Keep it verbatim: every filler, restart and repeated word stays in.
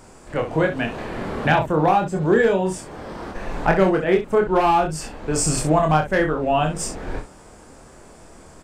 equipment. Now for rods and reels, I go with eight foot rods. This is one of my favorite ones.